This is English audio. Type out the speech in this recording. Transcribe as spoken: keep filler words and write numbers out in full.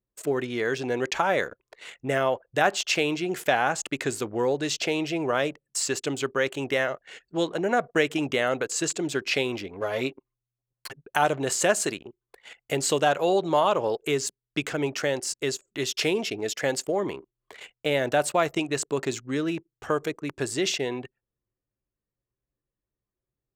forty years and then retire. Now, that's changing fast because the world is changing, right? Systems are breaking down. Well, they're not breaking down, but systems are changing, right? Out of necessity. And so that old model is becoming trans is is changing, is transforming. And that's why I think this book is really perfectly positioned